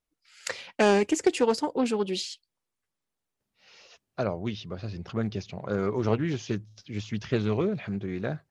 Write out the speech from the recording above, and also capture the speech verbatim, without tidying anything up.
Heu, qu'est-ce que tu ressens aujourd'hui? Alors oui, bah, ça c'est une très bonne question. Heu, aujourd'hui je suis je suis très heureux, alhamdoulilah.